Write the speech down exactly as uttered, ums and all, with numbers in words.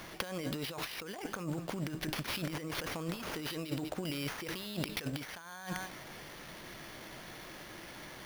et de Georges Cholet. Comme beaucoup de petites filles des années soixante-dix, j'aimais beaucoup les séries des clubs des cinq,